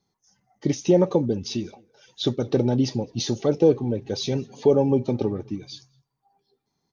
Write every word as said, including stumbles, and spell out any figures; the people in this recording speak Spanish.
Cristiano convencido, su paternalismo y su falta de comunicación fueron muy controvertidas.